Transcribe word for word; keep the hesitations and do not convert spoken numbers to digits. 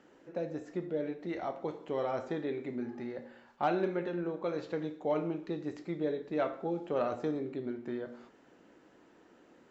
जिसकी वैलिडिटी आपको चौरासी दिन की मिलती है। अनलिमिटेड लोकल स्टडी कॉल मिलती है जिसकी वैलिडिटी आपको चौरासी दिन की मिलती है।